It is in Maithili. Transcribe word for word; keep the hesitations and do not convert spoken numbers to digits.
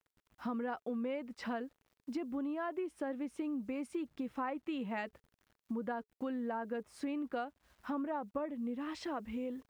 हमरा उम्मेद छल जे बुनियादी सर्विसिंग बेसी किफायती होयत, मुदा कुल लागत सुनि कऽ हमरा बड़ निराशा भेल।